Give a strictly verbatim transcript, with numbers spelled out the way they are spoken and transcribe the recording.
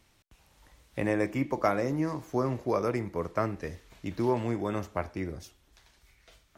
En el equipo caleño fue un jugador importante y tuvo muy buenos partidos.